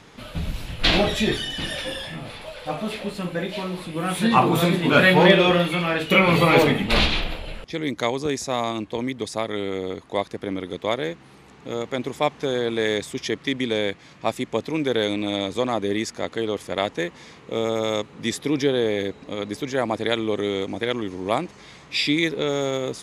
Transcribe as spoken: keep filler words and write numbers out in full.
Orice. A fost pus în pericol siguranța trenurilor în zona respectivă. Celui în cauză i s-a întomit dosar cu acte premergătoare pentru faptele susceptibile a fi pătrundere în zona de risc a căilor ferate, distrugere, distrugerea materialelor, materialului rulant și